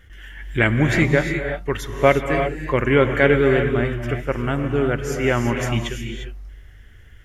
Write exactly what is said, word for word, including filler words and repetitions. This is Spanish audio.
La música, por su parte, corrió a cargo del maestro Fernando García Morcillo.